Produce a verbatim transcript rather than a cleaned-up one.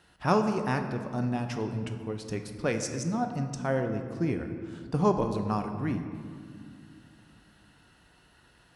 How the act of unnatural intercourse takes place is not entirely clear. The hobos are not agreed.